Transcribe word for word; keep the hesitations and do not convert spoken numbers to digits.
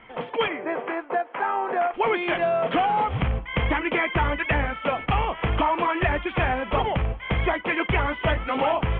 Squeeze. This is the sound of what we say? Come, time to get on the dance floor. Uh, come on, let yourself go. Strike till you can't strike no more.